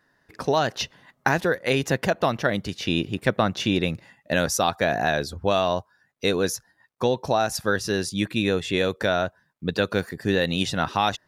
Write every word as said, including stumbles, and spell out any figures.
clutch after Eita kept on trying to cheat. He kept on cheating, and Osaka as well. It was Gold Class versus Yuki Yoshioka, Madoka Kikuta, and Isshin Hashi.